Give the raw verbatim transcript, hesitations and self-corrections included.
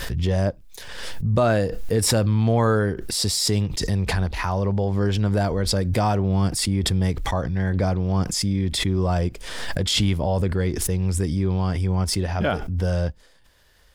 jet, but it's a more succinct and kind of palatable version of that, where it's like God wants you to make partner. God wants you to like achieve all the great things that you want. He wants you to have yeah. the, the